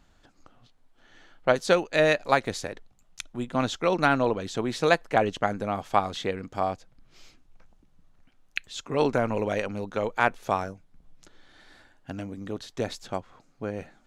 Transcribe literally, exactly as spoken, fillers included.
Right, so uh, like I said, we're going to scroll down all the way. So we select GarageBand in our file sharing part. Scroll down all the way and we'll go add file. And then we can go to desktop where